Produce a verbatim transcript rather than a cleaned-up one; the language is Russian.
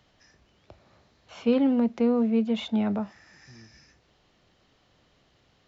фильм и ты увидишь небо